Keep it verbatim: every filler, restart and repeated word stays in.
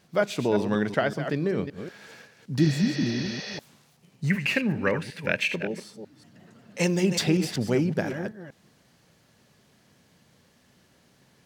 vegetables, and we're going to try something new. Did you mean you can roast vegetables? And they taste way better?